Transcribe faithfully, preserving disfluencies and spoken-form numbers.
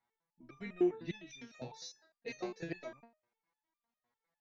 Bruno Lille-Villefranche est enterré dans l'Ain.